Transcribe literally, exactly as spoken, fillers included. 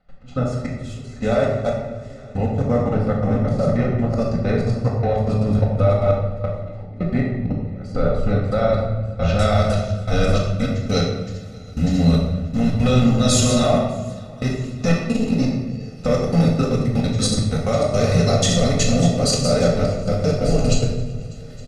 nas redes sociais, tá? Vamos agora começar a saber algumas das ideias propostas dos deputados, essa sua entrada já é, política numa, num plano nacional. E tem, estava comentando aqui com o ministro do Preparo, é relativamente novo para essa tarefa, até hoje.